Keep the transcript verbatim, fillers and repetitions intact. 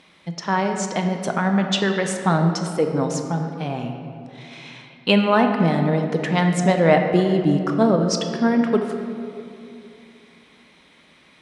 and its armature respond to signals from A. In like manner, if the transmitter at B be closed, current would